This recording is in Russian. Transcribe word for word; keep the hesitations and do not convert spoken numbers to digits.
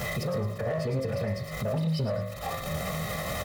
И, соответственно, какая следует страница. Допустим, семерка.